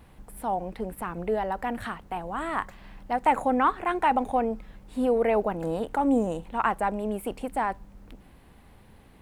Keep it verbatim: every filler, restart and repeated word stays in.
สองถึงสามเดือนแล้วกันค่ะแต่ว่าแล้วแต่คนเนาะร่างกายบางคนฮีลเร็วกว่านี้ก็มีเราอาจจะมีมีสิทธิ์ที่จะ